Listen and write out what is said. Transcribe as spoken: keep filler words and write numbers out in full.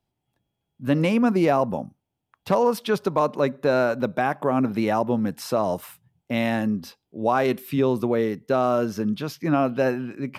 The name of the album. Tell us just about like the, the background of the album itself and why it feels the way it does. And just, you know, the, the